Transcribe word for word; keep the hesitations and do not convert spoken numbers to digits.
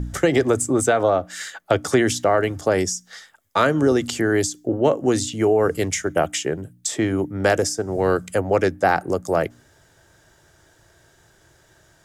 bring it. Let's let's have a, a clear starting place. I'm really curious, what was your introduction to medicine work and what did that look like?